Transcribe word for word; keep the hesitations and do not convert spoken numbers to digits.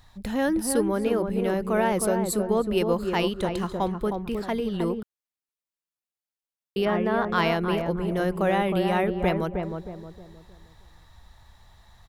অধ্যয়ন সুমনে অভিনয় কৰা এজন যুৱ ব্যৱসায়ী তথা সম্পত্তিশালী লোক আৰিয়ানা আয়ামে অভিনয় কৰা ৰিয়াৰ প্ৰেমত